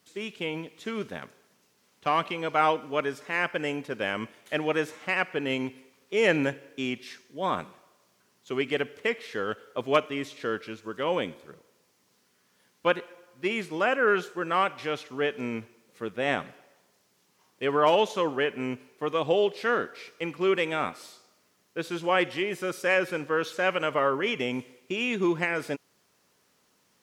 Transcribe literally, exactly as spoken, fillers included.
speaking to them, talking about what is happening to them and what is happening in each one. So we get a picture of what these churches were going through. But these letters were not just written for them. They were also written for the whole church, including us. This is why Jesus says in verse seven of our reading, "He who has an